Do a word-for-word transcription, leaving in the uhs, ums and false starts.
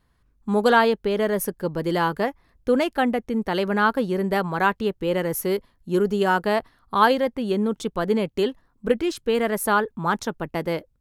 முகலாயப் பேரரசுக்குப் பதிலாக துணைக் கண்டத்தின் தலைவனாக இருந்த மராட்டியப் பேரரசு இறுதியாக ஆயிரத்து எண்ணூற்றி பதினெட்டில் பிரிட்டிஷ் பேரரசால் மாற்றப்பட்டது.